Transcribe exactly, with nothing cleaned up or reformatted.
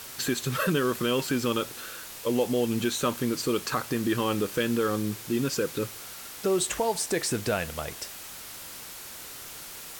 system and everything else is on it a lot more than just something that's sort of tucked in behind the fender on the Interceptor. Those twelve sticks of dynamite,